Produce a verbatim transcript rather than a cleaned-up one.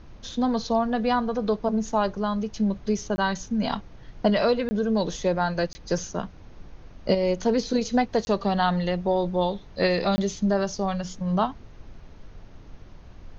ama sonra bir anda da dopamin salgılandığı için mutlu hissedersin ya. Hani öyle bir durum oluşuyor bende açıkçası. Ee, tabii su içmek de çok önemli, bol bol. Ee, öncesinde ve sonrasında.